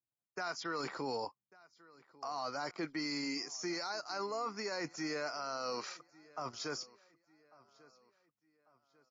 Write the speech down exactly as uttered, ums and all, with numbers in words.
That's really cool. That's really cool. Oh, that could be, see, I, I love the idea of, of just, of just, of just